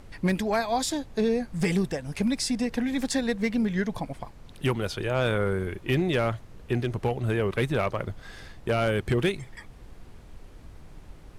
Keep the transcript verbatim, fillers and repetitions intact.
Men du er også øh, veluddannet. Kan man ikke sige det? Kan du lige fortælle lidt, hvilket miljø du kommer fra? Jo, men altså, jeg, øh, inden jeg endte ind på Borgen, havde jeg jo et rigtigt arbejde. Jeg er P H D.